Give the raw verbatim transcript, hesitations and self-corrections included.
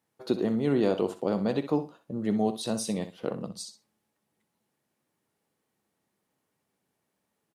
conducted a myriad of biomedical and remote sensing experiments.